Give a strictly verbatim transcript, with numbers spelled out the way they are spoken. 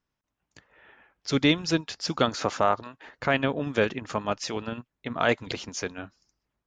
Zudem sind Zugangsverfahren keine Umweltinformationen im eigentlichen Sinne.